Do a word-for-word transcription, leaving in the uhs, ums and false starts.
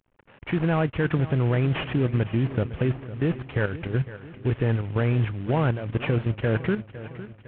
Choose an allied character within range two of Medusa. Place this character within range one of the chosen character.